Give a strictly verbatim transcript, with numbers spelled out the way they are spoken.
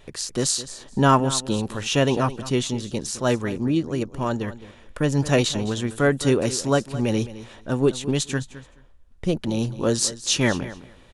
This novel scheme for shutting off petitions against slavery immediately upon their presentation was referred to a select committee, of which Mister Pinckney was chairman.